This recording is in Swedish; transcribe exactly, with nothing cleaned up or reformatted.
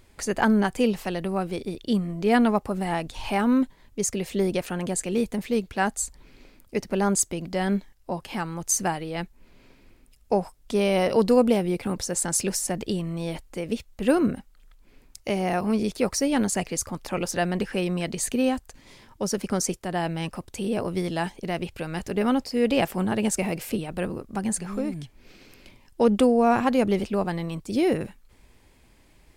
Också ett annat tillfälle, då var vi i Indien och var på väg hem. Vi skulle flyga från en ganska liten flygplats ute på landsbygden och hem mot Sverige. Och, och då blev ju kronprinsessan slussad in i ett V I P-rum. Hon gick ju också igenom säkerhetskontroll och sådär, men det sker ju mer diskret. Och så fick hon sitta där med en kopp te och vila i det här V I P-rummet. Och det var något ur det, för hon hade ganska hög feber och var ganska sjuk. Mm. Och då hade jag blivit lovad en intervju.